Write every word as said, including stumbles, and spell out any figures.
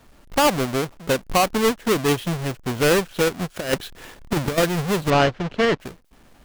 probable that popular tradition has preserved certain facts regarding his life and character.